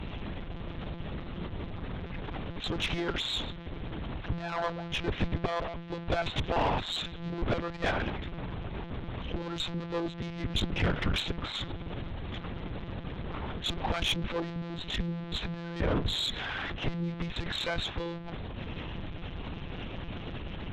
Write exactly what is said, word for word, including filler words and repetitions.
Switch gears. Now I want you to think about the best boss you've ever had. What are some of those behaviors and characteristics? So the question for you in those two scenarios: can you be successful